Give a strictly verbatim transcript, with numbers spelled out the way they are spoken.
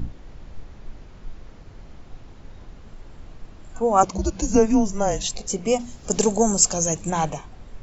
О, откуда ты завел, знаешь, что тебе по-другому сказать надо?